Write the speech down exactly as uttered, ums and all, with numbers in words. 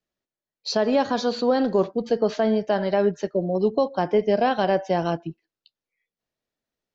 Saria jaso zuen gorputzeko zainetan erabiltzeko moduko kateterra garatzeagatik.